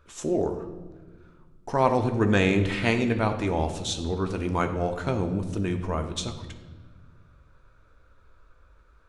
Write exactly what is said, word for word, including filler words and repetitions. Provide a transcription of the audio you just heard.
Four, Cradle had remained hanging about the office in order that he might walk home with the new private secretary.